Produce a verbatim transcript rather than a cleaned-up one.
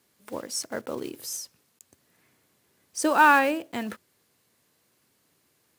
reinforce our beliefs. So I, and